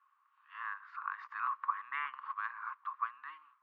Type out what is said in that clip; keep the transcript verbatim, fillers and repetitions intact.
Yes, I still love findings. Very hard to finding.